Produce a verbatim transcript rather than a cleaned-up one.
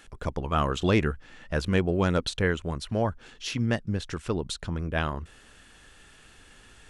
A couple of hours later, as Mabel went upstairs once more, she met Mister Phillips coming down.